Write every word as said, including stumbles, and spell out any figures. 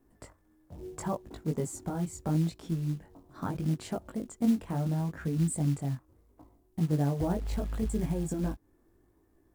topped with a spice sponge cube, hiding a chocolate and caramel cream centre, and with our white chocolate and hazelnut